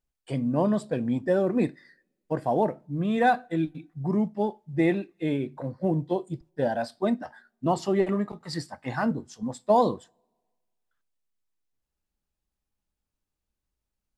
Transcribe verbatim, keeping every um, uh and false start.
que no nos permite dormir. Por favor, mira el grupo del eh, conjunto y te darás cuenta. No soy el único que se está quejando, somos todos.